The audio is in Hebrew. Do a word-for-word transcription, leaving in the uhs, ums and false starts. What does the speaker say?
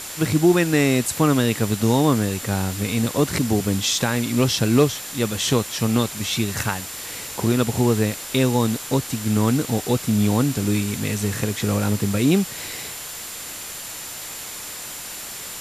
וחיבור בין צפון אמריקה ודרום אמריקה, והנה עוד חיבור בין שתיים, אם לא שלוש יבשות שונות בשיר אחד. קוראים לבחור הזה אירון אוטיגנון, או אוטיניון, תלוי מאיזה חלק של העולם אתם באים.